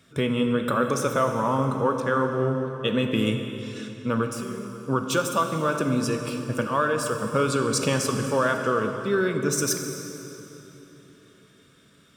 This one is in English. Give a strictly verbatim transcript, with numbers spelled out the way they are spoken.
opinion, regardless of how wrong or terrible it may be. Number two, we're just talking about the music. If an artist or composer was canceled before, after, or during this discussion,